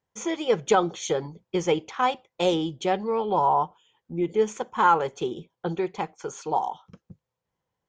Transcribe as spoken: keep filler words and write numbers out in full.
The City of Junction is a Type A general law municipality under Texas law.